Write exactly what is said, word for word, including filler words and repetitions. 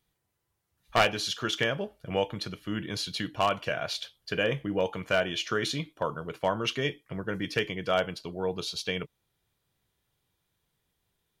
Hi, this is Chris Campbell, and welcome to the Food Institute podcast. Today, we welcome Thaddeus Tracy, partner with Farmersgate, and we're going to be taking a dive into the world of sustainable